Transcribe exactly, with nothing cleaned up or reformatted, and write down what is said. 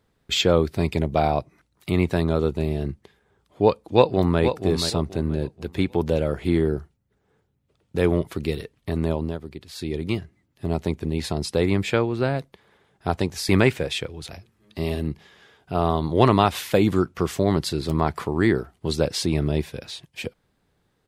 show thinking about anything other than what what will make what will this make, something that the people that are here, they won't forget it, and they'll never get to see it again. And I think the Nissan Stadium show was that. I think the C M A Fest show was that. And um, one of my favorite performances of my career was that C M A Fest show.